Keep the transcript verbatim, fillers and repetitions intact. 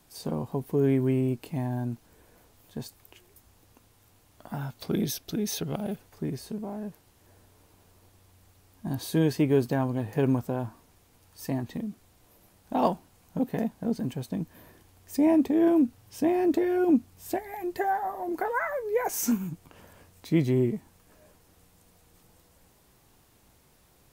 So hopefully we can just, uh, please, please survive, please survive. And as soon as he goes down, we're going to hit him with a Sand Tomb. Oh, okay, that was interesting. Sand Tomb, Sand Tomb, Sand Tomb, come on, yes! G G.